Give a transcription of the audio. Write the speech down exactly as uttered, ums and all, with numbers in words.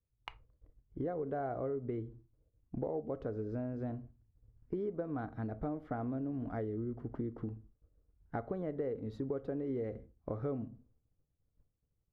Yawda a ɔreba yi, bɔɔ bɔtɔ dzendzendzen. Iyi bɛma anapa mframa no mu ayɛ rukukuruku. Akɔnya dɛ nsubɔtɔ no yɛ ɔha mu.